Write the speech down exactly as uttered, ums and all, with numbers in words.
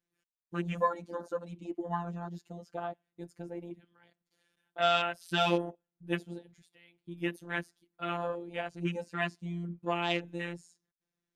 Like, you've already killed so many people, why would you not just kill this guy? It's because they need him, right? Uh, so, this was interesting. He gets rescued. Oh, yeah, so he gets rescued by this